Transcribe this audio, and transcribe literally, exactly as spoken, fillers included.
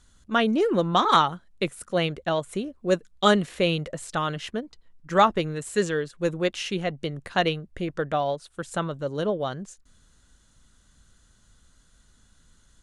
"My new mamma!" exclaimed Elsie with unfeigned astonishment, dropping the scissors with which she had been cutting paper dolls for some of the little ones.